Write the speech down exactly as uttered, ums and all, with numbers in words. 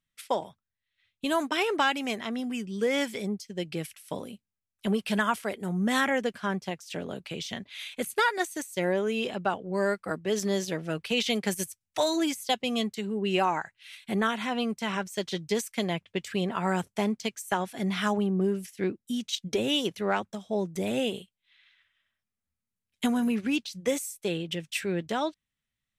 full. You know, by embodiment, I mean we live into the gift fully. And we can offer it no matter the context or location. It's not necessarily about work or business or vocation because it's fully stepping into who we are and not having to have such a disconnect between our authentic self and how we move through each day, throughout the whole day. And when we reach this stage of true adulthood,